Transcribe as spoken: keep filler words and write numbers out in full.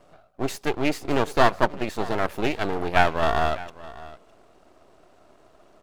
We still, we you know, still have a couple diesels in our fleet. I mean, we have uh,